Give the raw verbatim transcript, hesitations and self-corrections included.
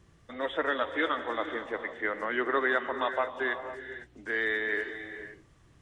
no se relacionan con la ciencia ficción, ¿no? Yo creo que ya forma parte de,